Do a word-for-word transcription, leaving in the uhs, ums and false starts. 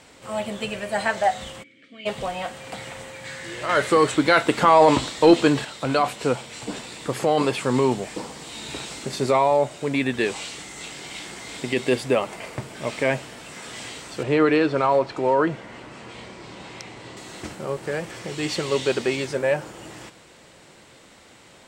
All I can think of is I have that clamp lamp. Alright folks, we got the column opened enough to perform this removal. This is all we need to do to get this done. Okay? So here it is in all its glory. Okay, a decent little bit of bees in there.